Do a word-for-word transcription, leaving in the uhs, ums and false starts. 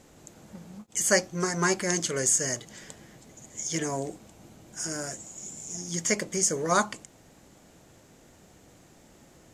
Mm-hmm. It's like my, Michelangelo said, you know, uh, you take a piece of rock